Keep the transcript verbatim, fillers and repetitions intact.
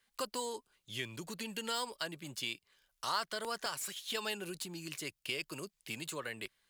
కుక్కతో ఎందుకు తింటున్నాం అనిపించి, ఆ తర్వాత అసహ్యమైన రుచి మిగిల్చే కేక్ను తిని చూడండి.